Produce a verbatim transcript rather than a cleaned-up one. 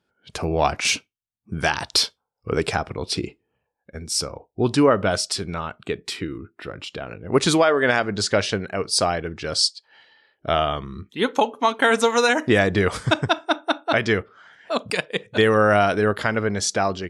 to watch that with a capital T. And so we'll do our best to not get too drudged down in it, which is why we're going to have a discussion outside of just... Um, do you have Pokemon cards over there? Yeah, I do. I do. Okay. They were uh, they were kind of a nostalgic